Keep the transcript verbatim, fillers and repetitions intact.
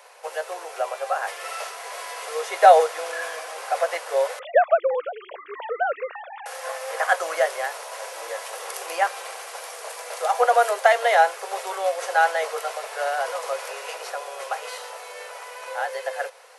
Pag natulog lamang sa bahay. So si Daud, yung kapatid ko, nakatuyan yan. Nakatuyan. Umiyak. So ako naman noong time na yan, tumutulong ako sa nanay ko na mag, uh, ano, maglinis ng mais. Ha, dahil nagharap